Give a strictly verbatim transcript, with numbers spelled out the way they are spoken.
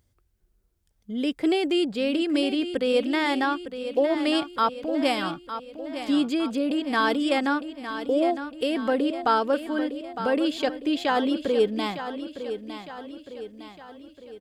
लिखने दी जेह्ड़ी मेरी प्रेरणा ऐ ना ओह् में आपूं गै आं की जे जेह्ड़ी नारी ऐ ना ओह् एह् बड़ी पावरफुल बड़ी शक्तिशाली प्रेरणा ऐ।